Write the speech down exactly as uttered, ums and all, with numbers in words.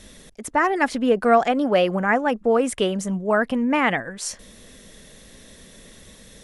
It's bad enough to be a girl anyway when I like boys' games and work and manners.